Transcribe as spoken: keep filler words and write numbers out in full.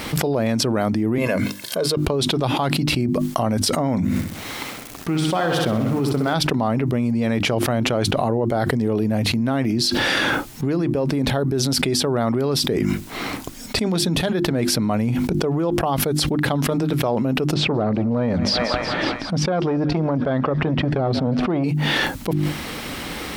the lands around the arena, as opposed to the hockey team on its own. Bruce Firestone, who was the mastermind of bringing the N H L franchise to Ottawa back in the early nineteen nineties, really built the entire business case around real estate. The team was intended to make some money, but the real profits would come from the development of the surrounding lands. And sadly, the team went bankrupt in two thousand three,